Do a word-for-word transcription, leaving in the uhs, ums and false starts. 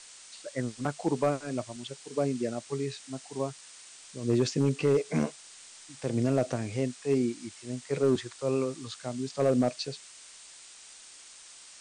en una curva, en la famosa curva de Indianápolis, una curva donde ellos tienen que, terminan la tangente y, y tienen que reducir todos los, los cambios, todas las marchas.